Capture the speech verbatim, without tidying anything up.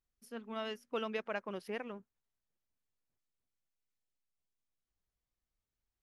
alguna vez Colombia para conocerlo?